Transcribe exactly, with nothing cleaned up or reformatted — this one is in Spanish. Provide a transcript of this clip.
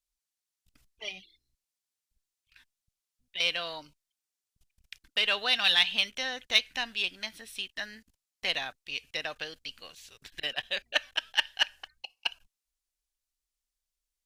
Sí. Pero, pero bueno, la gente de tech también necesitan terapia, terapéuticos. Tera-